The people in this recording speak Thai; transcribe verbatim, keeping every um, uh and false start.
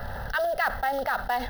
อ่ะมึงกลับไปมึงกลับไป